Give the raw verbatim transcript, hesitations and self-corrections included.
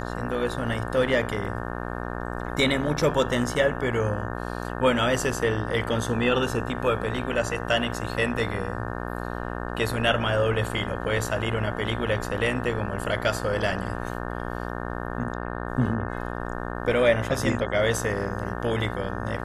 Siento que es una historia que tiene mucho potencial, pero bueno, a veces el, el consumidor de ese tipo de películas es tan exigente que, que es un arma de doble filo. Puede salir una película excelente como el fracaso del año. Pero bueno, yo Así. siento que a veces el público es